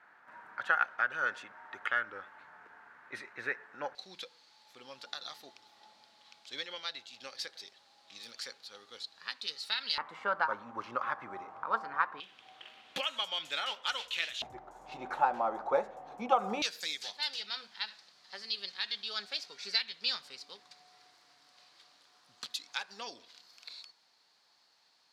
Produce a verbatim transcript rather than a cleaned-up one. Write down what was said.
I tried, I'd heard she declined the... Is it is it not cool to, for the mum to add? I thought... So when your mum added, you did not accept it? You didn't accept her request? I had to, it's family. I had to show that... But you, was you not happy with it? I wasn't happy. Bun my mum then, I don't I don't care that she, de- she declined my request. You done me a favour. Fam, your mum have, hasn't even added you on Facebook. She's added me on Facebook. But, uh, no.